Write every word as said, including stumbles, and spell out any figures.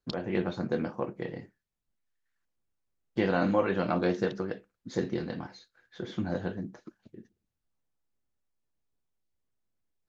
Me parece que es bastante mejor que, que Grant Morrison, aunque es cierto que se entiende más. Eso es una de las ventajas.